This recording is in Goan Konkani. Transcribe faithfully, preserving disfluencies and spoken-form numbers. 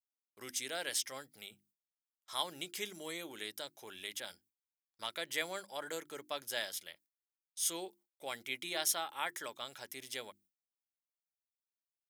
रुचिरा रेस्टॉरंट न्ही? हांव निखिल मोये उलयतां खोर्लेच्यान. म्हाका जेवण ऑर्डर करपाक जाय आसलें. सो, क्वॉन्टिटी आसा आठ लोकां खातीर जेवण.